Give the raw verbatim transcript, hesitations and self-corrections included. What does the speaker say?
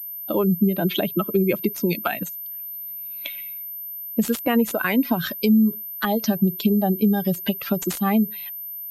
und mir dann vielleicht noch irgendwie auf die Zunge beißt. Es ist gar nicht so einfach, im Alltag mit Kindern immer respektvoll zu sein,